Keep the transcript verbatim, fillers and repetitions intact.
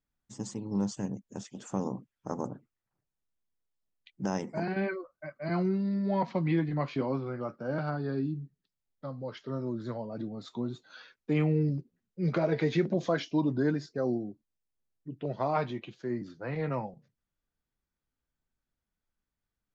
Essa segunda série, essa que tu falou agora. Daí, pô. É, é uma família de mafiosos na Inglaterra, e aí tá mostrando o desenrolar de algumas coisas. Tem um, um cara que é tipo o faz tudo deles, que é o, o Tom Hardy, que fez Venom.